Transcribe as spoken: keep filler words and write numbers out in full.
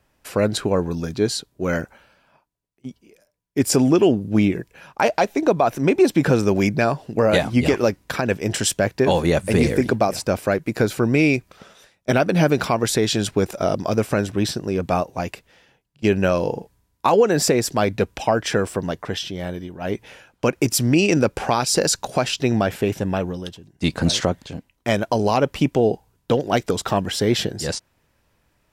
friends who are religious where it's a little weird. I, I think about, maybe it's because of the weed now, where yeah, you yeah. get like kind of introspective. Oh, yeah, very, and you think about yeah. stuff, right? Because for me, and I've been having conversations with um, other friends recently about like, you know, I wouldn't say it's my departure from like Christianity, right? But it's me in the process questioning my faith and my religion. Deconstruction. Right? And a lot of people don't like those conversations. Yes.